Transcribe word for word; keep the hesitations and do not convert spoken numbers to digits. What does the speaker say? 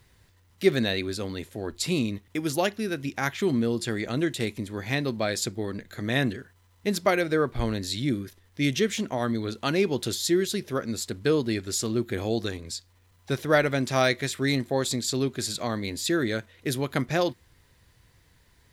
Given that he was only fourteen, it was likely that the actual military undertakings were handled by a subordinate commander. In spite of their opponent's youth, the Egyptian army was unable to seriously threaten the stability of the Seleucid holdings. The threat of Antiochus reinforcing Seleucus' army in Syria is what compelled